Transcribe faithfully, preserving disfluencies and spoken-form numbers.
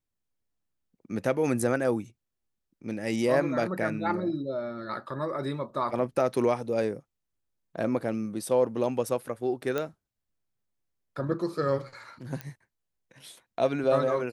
متابعه من زمان قوي، من اه، ايام من ما ايام ما كان كان بيعمل آه، القناه القديمه القناه بتاعته. بتاعته لوحده، ايوه. ايام ما كان بيصور بلمبه صفرة فوق كده. كان بيكون خيار. قبل بقى ما جامد قوي. يعمل